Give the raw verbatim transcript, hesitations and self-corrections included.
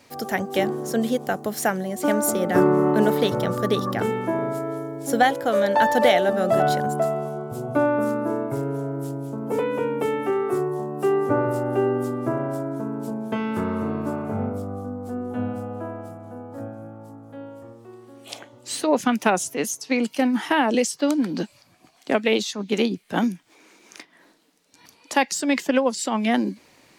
Eftertanke som du hittar på församlingens hemsida under fliken predikan. Så välkommen att ta del av vår gudstjänst. Så fantastiskt, vilken härlig stund. Jag blir så gripen. Tack så mycket för lovsången.